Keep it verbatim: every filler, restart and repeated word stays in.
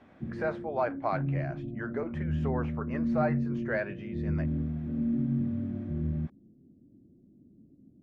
Successful Life Podcast, your go-to source for insights and strategies in the